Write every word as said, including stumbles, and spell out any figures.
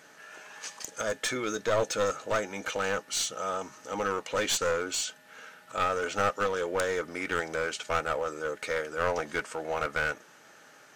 I had two of the Delta lightning clamps. Um, I'm going to replace those. Uh, there's not really a way of metering those to find out whether they're okay. They're only good for one event.